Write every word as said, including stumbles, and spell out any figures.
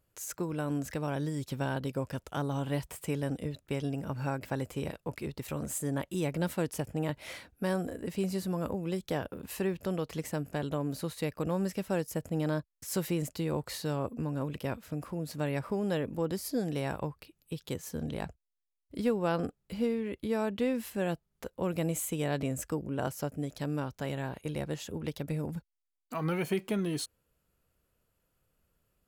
skolan ska vara likvärdig och att alla har rätt till en utbildning av hög kvalitet och utifrån sina egna förutsättningar. Men det finns ju så många olika. Förutom då till exempel de socioekonomiska förutsättningarna så finns det ju också många olika funktionsvariationer, både synliga och icke-synliga. Johan, hur gör du för att organisera din skola så att ni kan möta era elevers olika behov? Ja, när vi fick en ny